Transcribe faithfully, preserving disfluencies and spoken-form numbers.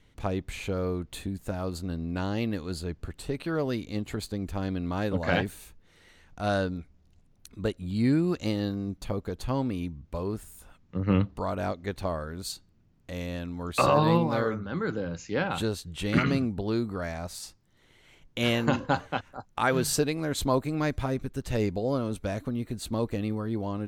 Pipe Show two thousand nine. It was a particularly interesting time in my okay. life. Um, but you and Tokotomi both mm-hmm. brought out guitars and were sitting oh, there. I remember this. Yeah. Just jamming bluegrass. And I was sitting there smoking my pipe at the table, and it was back when you could smoke anywhere you wanted